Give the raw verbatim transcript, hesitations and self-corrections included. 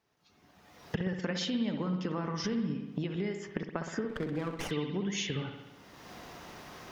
Предотвращение гонки вооружений является предпосылкой для общего будущего.